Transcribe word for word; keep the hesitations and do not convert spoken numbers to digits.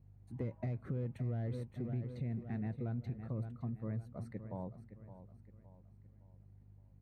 They acquired rights to Big Ten and Atlantic Coast Conference basketball.